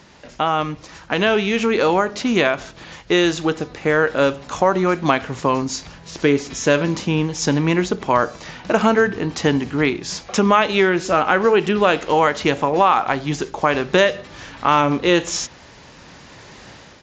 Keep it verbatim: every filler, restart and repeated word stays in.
Um, I know usually O R T F is with a pair of cardioid microphones spaced seventeen centimeters apart at one hundred ten degrees. To my ears, uh, I really do like O R T F a lot. I use it quite a bit. Um, it's